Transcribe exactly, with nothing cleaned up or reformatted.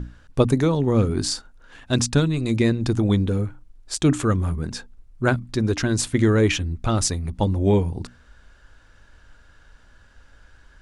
But the girl rose, and turning again to the window, stood for a moment, wrapped in the transfiguration passing upon the world.